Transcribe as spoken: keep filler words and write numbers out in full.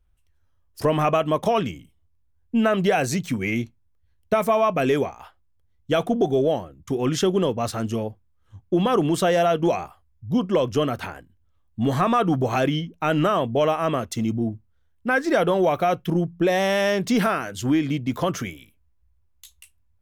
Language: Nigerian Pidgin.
From Herbert Macaulay, Nnamdi Azikiwe, Tafawa Balewa, Yakubu Gowon to Olusegun Obasanjo, Umaru Musa Yar'Adua, Goodluck Jonathan, Muhammadu Buhari, and now Bola Ahmed Tinubu, Nigeria don waka through plenty hands wey lead the country.